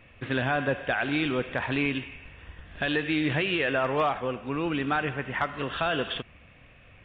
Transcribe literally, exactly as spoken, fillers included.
مثل هذا التعليل والتحليل الذي يهيئ الأرواح والقلوب لمعرفة حق الخالق